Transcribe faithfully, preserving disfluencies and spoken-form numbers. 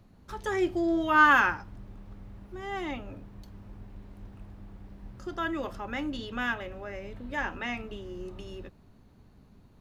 เข้าใจกูอ่ะแม่งคือตอนอยู่กับเขาแม่งดีมากเลยนะเว้ยทุกอย่างแม่งดีดีแบบ